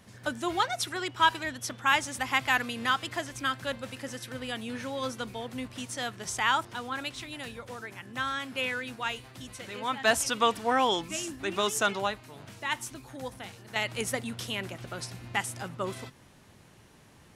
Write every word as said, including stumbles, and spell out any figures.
The one that's really popular that surprises the heck out of me, not because it's not good, but because it's really unusual, is the Bold New Pizza of the South. I want to make sure you know you're ordering a non-dairy white pizza. They is want best of both worlds. They, they really both sound delightful. That's the cool thing, that is that you can get the best, best of both